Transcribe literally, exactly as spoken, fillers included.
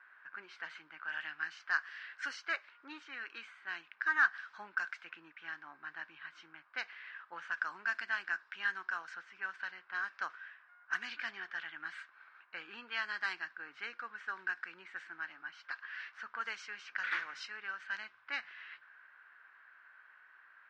に親しんでこられました。そしてにじゅういっさいから本格的にピアノを学び始めて、大阪音楽大学ピアノ科を卒業された後、アメリカに渡られます。インディアナ大学ジェイコブス音楽院に進まれました。そこで修士課程を修了されて、